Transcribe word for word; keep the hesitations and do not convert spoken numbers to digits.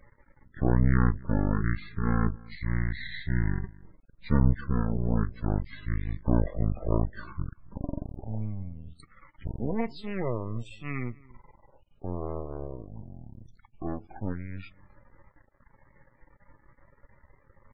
专业的一些知识，正确的位置其实都很好取得。嗯，因为既然是呃呃可以